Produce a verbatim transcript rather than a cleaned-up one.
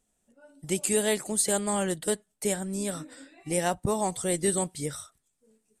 Des querelles concernant le doit ternirent les rapports entre les deux empires.